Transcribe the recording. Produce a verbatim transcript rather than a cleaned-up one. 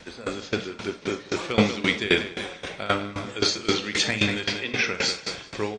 as I said, the, the, the films that we did um, has, has retained this interest for all